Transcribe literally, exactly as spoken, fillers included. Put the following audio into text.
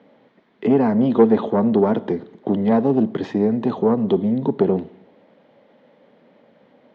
Era amigo de Juan Duarte, cuñado del presidente Juan Domingo Perón.